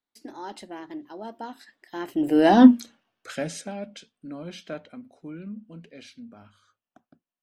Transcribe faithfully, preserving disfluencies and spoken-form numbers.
Die nächsten Orte waren Auerbach, Grafenwöhr, Pressath, Neustadt am Kulm und Eschenbach.